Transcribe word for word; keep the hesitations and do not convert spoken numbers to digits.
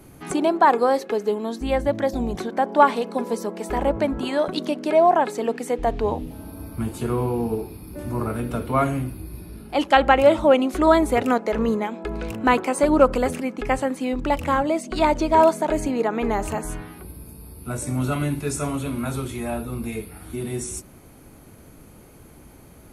Sin embargo, después de unos días de presumir su tatuaje, confesó que está arrepentido y que quiere borrarse lo que se tatuó. Me quiero borrar el tatuaje. El calvario del joven influencer no termina. Mike aseguró que las críticas han sido implacables y ha llegado hasta recibir amenazas. Lastimosamente estamos en una sociedad donde quieres